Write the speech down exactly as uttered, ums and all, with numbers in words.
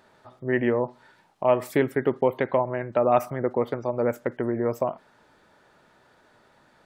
video, or feel free to post a comment or ask me the questions on the respective videos.